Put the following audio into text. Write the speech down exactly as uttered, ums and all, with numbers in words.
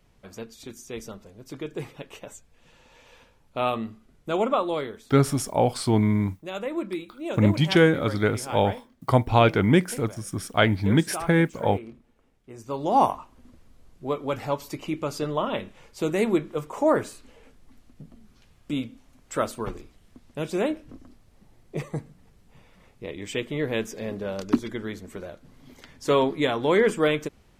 That should say something. That's a good thing, I guess. Um, now, what about lawyers? Das ist auch so ein, now, they would be, you know, ein D J, also der ist auch right? compiled and mixed, also es ist eigentlich ein Mixtape. Auch is the law what what helps to keep us in line? So they would, of course, be trustworthy. Don't you think? Yeah, you're shaking your heads, and uh, there's a good reason for that. So, yeah, lawyers ranked